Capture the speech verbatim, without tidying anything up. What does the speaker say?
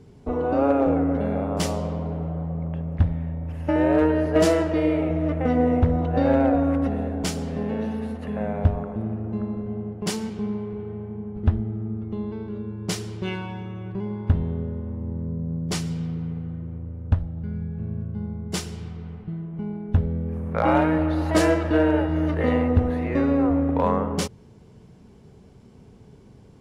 I said the things you want.